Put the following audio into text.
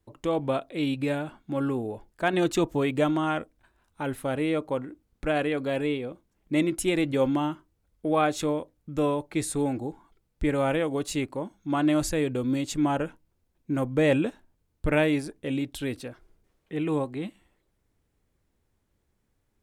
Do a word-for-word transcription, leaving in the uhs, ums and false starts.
Oktoba e higa moluwo. Kane ochopo higa mar aluf ariyo kod piero ariyo gariyo, ne nitiere joma wacho dho Kisungu piero ariyo gochiko mane oseyudo mich mar Nobel Prize e Literature. Iluwogi